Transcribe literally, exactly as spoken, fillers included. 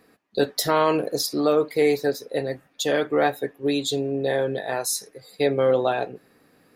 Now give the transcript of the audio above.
The town is located in a geographic region known as Himmerland.